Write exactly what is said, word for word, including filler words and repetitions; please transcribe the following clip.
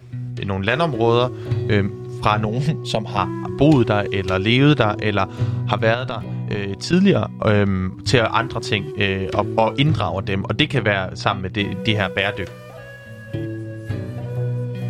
nogle landområder øh, fra nogen, som har boet der, eller levet der, eller har været der øh, tidligere, øh, til andre ting, øh, og, og inddrage dem. Og det kan være sammen med det, det her bæredygtige.